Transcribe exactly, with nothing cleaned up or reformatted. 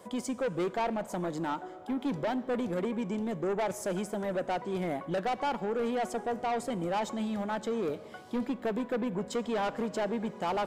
किसी को बेकार मत समझना, क्योंकि बंद पड़ी घड़ी भी दिन में दो बार सही समय बताती है। लगातार हो रही असफलताओं से निराश नहीं होना चाहिए, क्योंकि कभी कभी गुच्छे की आखिरी चाबी भी ताला